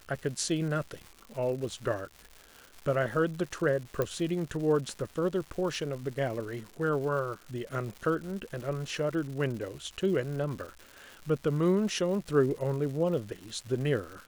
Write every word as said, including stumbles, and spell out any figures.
I could see nothing. All was dark. But I heard the tread proceeding towards the further portion of the gallery, where were the uncurtained and unshuttered windows, two in number. But the moon shone through only one of these, the nearer,